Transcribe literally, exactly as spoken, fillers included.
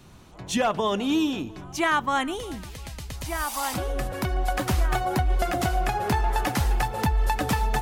جوانی جوانی جوانی